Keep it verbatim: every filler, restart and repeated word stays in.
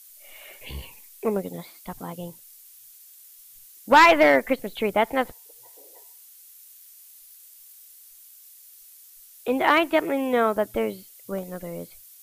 Oh my goodness, stop lagging. Why is there a Christmas tree? That's not... And I definitely know that there's... Wait, no, there is.